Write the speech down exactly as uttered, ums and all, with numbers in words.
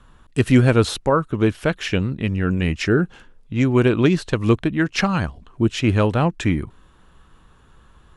If you had a spark of affection in your nature, you would at least have looked at your child, which she held out to you.